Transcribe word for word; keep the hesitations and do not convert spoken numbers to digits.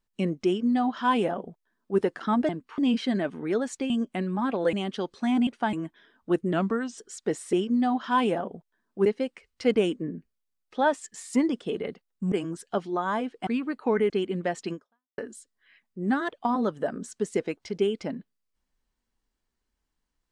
in Dayton, Ohio, with a combination of real estate and modeling financial planning with numbers specific to Dayton, Ohio, specific to Dayton, plus syndicated meetings of live and pre-recorded estate investing classes, not all of them specific to Dayton.